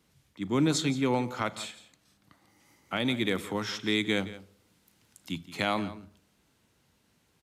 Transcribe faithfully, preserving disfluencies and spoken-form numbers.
Die Bundesregierung hat einige der Vorschläge, die Kern